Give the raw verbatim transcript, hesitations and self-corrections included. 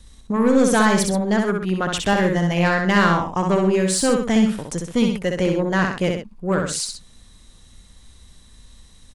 Marilla's eyes will never be much better than they are now, although we are so thankful to think that they will not get worse.